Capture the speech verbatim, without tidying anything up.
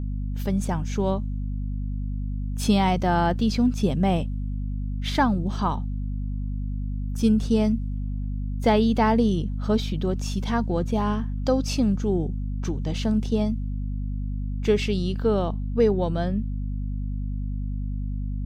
分享说：亲爱的弟兄姐妹，上午好。今天在意大利和许多其他国家都庆祝主的升天，这是一个为我们